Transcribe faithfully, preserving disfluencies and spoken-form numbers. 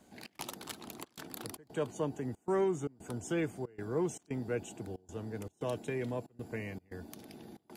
I picked up something frozen from Safeway, roasting vegetables. I'm going to saute them up in the pan here.